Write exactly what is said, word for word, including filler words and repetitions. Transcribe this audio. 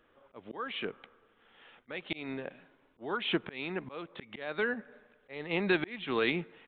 of worship, making worshiping both together and individually